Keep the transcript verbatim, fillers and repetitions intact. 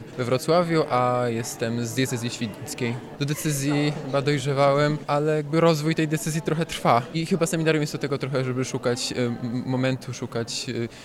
we Wrocławiu, a jestem z diecezji świdnickiej. Do decyzji chyba dojrzewałem, ale jakby rozwój tej decyzji trochę trwa. I chyba seminarium jest do tego trochę, żeby szukać momentu, szukać